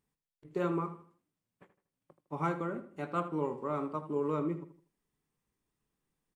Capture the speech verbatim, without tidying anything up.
লিফ্টে আমাক সহায় কৰে এটা ফ্ল'ৰৰ পৰা আনটা ফ্ল'ৰলৈ আমি